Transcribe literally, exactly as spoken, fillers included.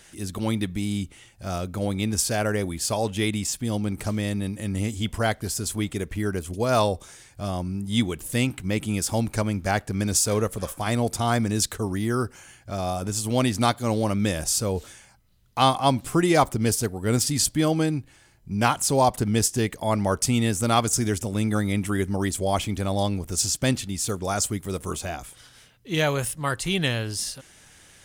is going to be uh, going into Saturday. We saw J D Spielman come in, and, and he practiced this week, it appeared, as well. Um, you would think making his homecoming back to Minnesota for the final time in his career, uh, this is one he's not going to want to miss. So I- I'm pretty optimistic we're going to see Spielman. Not so optimistic on Martinez. Then obviously there's the lingering injury with Maurice Washington, along with the suspension he served last week for the first half. Yeah, with Martinez,